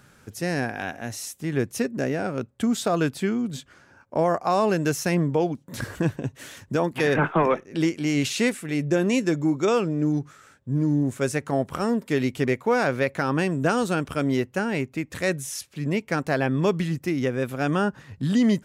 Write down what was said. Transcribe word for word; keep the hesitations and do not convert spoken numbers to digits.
Je tiens à, à citer le titre d'ailleurs, « Two solitudes are all in the same boat ». Donc, euh, ah ouais. les, les chiffres, les données de Google nous, nous faisaient comprendre que les Québécois avaient quand même, dans un premier temps, été très disciplinés quant à la mobilité. Il y avait vraiment limité